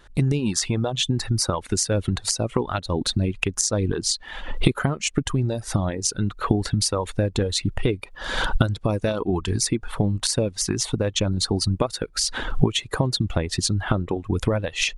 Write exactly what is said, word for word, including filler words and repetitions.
In these, he imagined himself the servant of several adult naked sailors. He crouched between their thighs and called himself their dirty pig, and by their orders he performed services for their genitals and buttocks, which he contemplated and handled with relish.